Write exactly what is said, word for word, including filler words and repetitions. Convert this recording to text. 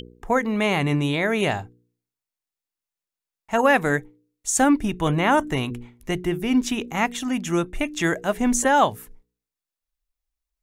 important man in the area. However, some people now think that Da Vinci actually drew a picture of himself.